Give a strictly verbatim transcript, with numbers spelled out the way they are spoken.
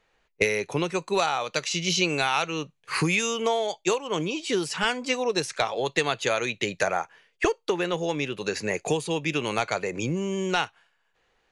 えー、この曲は私自身がある冬の夜のにじゅうさんじ頃ですか、大手町を歩いていたら、ひょっと上の方を見るとですね、高層ビルの中でみんな